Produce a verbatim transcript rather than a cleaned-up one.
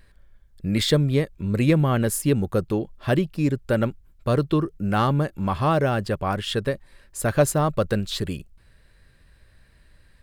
நிஷம்ய ம்ரியமாணஸ்ய முகதோ ஹரிகீர்த்தனம் பர்துர் நாம மகாராஜ பார்ஷத ஸஹஸா பதன் ஸ்ரீ.